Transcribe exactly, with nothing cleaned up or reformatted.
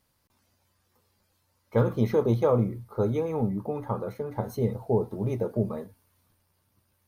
整体设备效率可应用于工厂的生产线或独立的部门。